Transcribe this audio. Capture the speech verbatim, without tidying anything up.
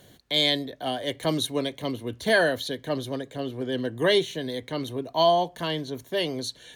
And uh, it comes when it comes with tariffs, it comes when it comes with immigration, it comes with all kinds of things